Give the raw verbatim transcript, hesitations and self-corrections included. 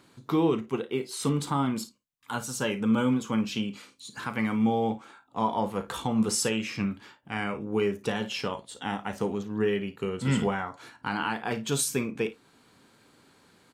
good, but it's sometimes, as I say, the moments when she's having a more of a conversation uh, with Deadshot, uh, I thought was really good mm. as well. And I, I just think that